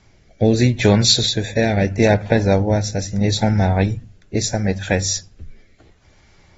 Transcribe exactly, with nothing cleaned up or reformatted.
Rosie Jones se fait arrêter après avoir assassiné son mari et sa maîtresse.